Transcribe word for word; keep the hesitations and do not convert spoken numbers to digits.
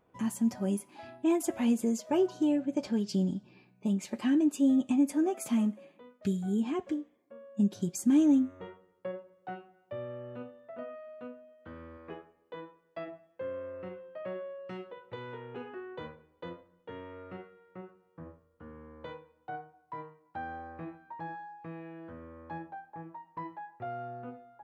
awesome toys and surprises right here with the Toy Genie. Thanks for commenting, and until next time, be happy and keep smiling.